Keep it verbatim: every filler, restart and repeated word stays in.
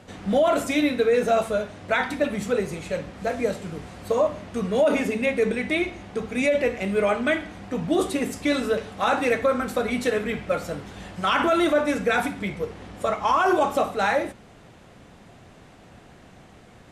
more seen in the ways of uh, practical visualization that he has to do. So to know his innate ability to create an environment to boost his skills are the requirements for each and every person. Not only for these graphic people, for all walks of life.